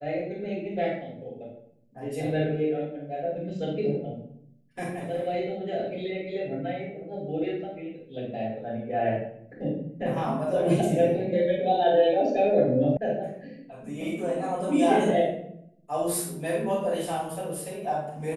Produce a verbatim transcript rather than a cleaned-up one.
ताकि फिर मैं एक दिन बैठता हूँ प्रॉपर। जिस दिन अच्छा। मेरे को ये काम करने आया था फिर मैं सबकी भरता हूँ। अदरवाइज तो मुझे अकेले अकेले भरना ये थोड़ा सा बोरियत सा फील लगता है, पता नहीं क्या है। हाँ मतलब वही चीज है अगर कोई ना। पेमेंट वाला आ जाएगा उसका मैं भर दूंगा। अब तो यही तो है ना, मतलब ये यार है। अब उस मैं भी बहुत परेशान हूँ सर उससे। अब मेरे